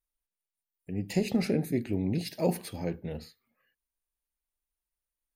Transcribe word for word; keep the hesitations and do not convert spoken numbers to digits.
Wenn die technische Entwicklung nicht aufzuhalten ist,